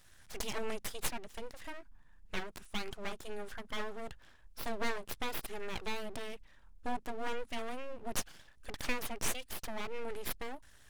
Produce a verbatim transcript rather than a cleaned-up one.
Did he only teach her to think of him, not the fond liking of her girlhood, so well expressed to him that very day, not the one feeling which could cause her cheeks to redden when he spoke?